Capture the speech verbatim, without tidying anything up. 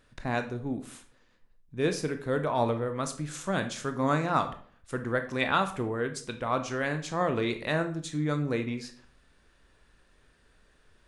pad the hoof. This, it occurred to Oliver, must be French for going out, for directly afterwards the Dodger and Charlie and the two young ladies